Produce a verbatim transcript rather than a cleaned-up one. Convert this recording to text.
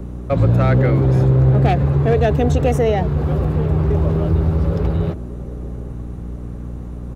Couple tacos. Okay, here we go. Kimchi quesadilla.